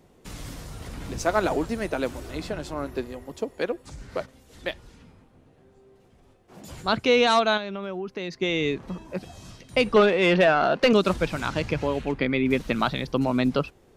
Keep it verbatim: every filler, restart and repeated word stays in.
Le sacan la Ultimate a Lemon Nation, eso no lo he entendido mucho, pero bueno, bien. Más que ahora no me guste es que he, o sea, tengo otros personajes que juego porque me divierten más en estos momentos.